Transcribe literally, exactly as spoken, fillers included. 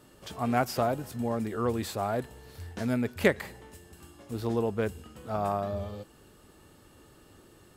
on that side. It's more on the early side. And then the kick was a little bit uh,